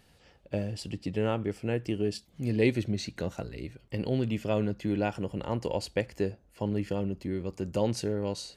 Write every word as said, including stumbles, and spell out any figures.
Uh, zodat je daarna weer vanuit die rust je levensmissie kan gaan leven. En onder die vrouw natuur lagen nog een aantal aspecten van die vrouw natuur. Wat de danser was,